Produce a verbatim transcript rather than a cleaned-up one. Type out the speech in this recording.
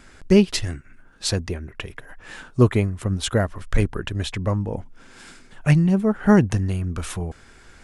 "Bayton," said the undertaker, looking from the scrap of paper to Mister Bumble. "I never heard the name before."